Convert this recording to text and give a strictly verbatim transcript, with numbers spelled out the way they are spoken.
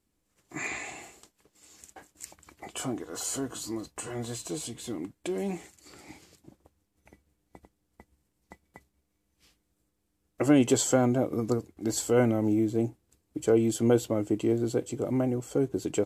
Try and get this focus on the transistor so you can see what I'm doing. I've only just found out that the, this phone I'm using, which I use for most of my videos, has actually got a manual focus adjuster.